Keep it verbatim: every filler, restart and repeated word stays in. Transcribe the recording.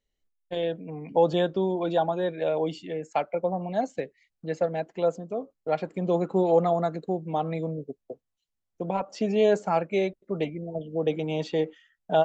এ, উম, ও যেহেতু ওই যে আমাদের আহ, ওই স্যারটার কথা মনে আছে, যে স্যার ম্যাথ ক্লাস নিত, রাশেদ কিন্তু ওকে খুব ওনা ওনাকে খুব মান্যগণ্য করতো। তো ভাবছি যে স্যারকে একটু ডেকে নিয়ে আসবো, ডেকে নিয়ে এসে